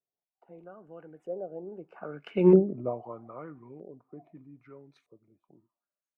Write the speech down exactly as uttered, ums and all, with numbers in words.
Taylor wurde mit Sängerinnen wie Carole King, Laura Nyro und Rickie Lee Jones verglichen.